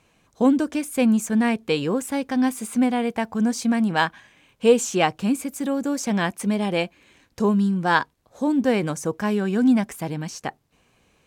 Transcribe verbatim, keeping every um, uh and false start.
本土決戦に備えて要塞化が進められたこの島には、兵士や建設労働者が集められ、島民は本土への疎開を余儀なくされました。